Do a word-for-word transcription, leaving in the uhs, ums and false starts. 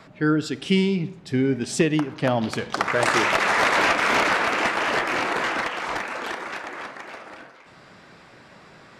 Here is a key to the city of Kalamazoo. Thank you.